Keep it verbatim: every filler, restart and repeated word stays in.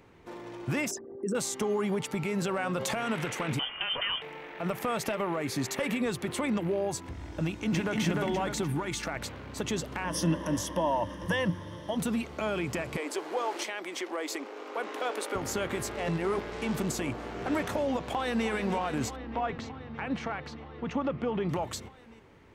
This is a story which begins around the turn of the twentieth and the first ever races, taking us between the wars and the introduction of the likes of racetracks such as Assen and Spa. Then onto the early decades of World Championship racing, when purpose-built circuits end their infancy, and recall the pioneering riders, bikes and tracks which were the building blocks